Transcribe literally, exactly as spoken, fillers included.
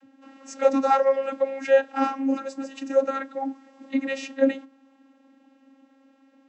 Skatodarmo mu nepomůže a mohli bychom zničit jeho tárku, i když Ellie